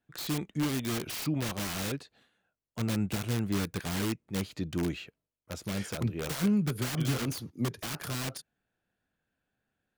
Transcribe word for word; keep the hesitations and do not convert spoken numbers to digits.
achtzehnjährige Schumacher alt und dann daddeln wir drei Nächte durch. Was meinst du, Andreas? Und dann bewerben wir uns mit Erkrath